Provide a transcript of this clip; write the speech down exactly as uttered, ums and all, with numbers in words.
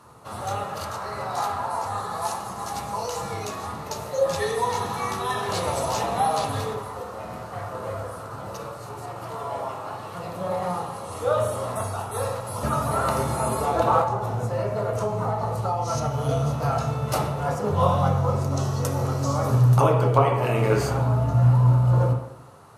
I like the pipe ending is